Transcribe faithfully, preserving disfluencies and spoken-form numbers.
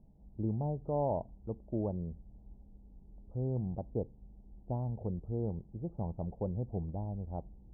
หรือไม่ก็รบกวนเพิ่มบัดเจ็ตจ้างคนเพิ่มอีกสัก สองถึงสาม คนให้ผมได้ไหมครับ